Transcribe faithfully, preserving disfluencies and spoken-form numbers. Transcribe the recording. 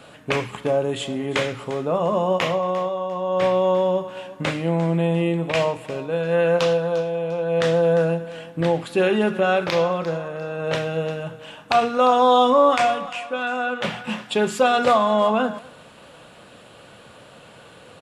دختر شیر خدا میون این قافله نقطه پرگاره. الله اکبر چه سلامت